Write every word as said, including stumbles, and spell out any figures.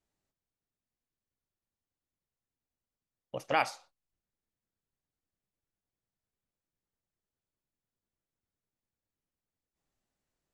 Ostras.